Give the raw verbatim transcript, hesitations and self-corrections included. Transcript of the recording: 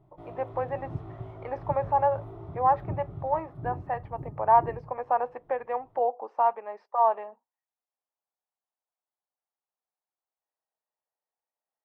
E depois eles, eles começaram a, eu acho que depois da sétima temporada eles começaram a se perder um pouco, sabe, na história.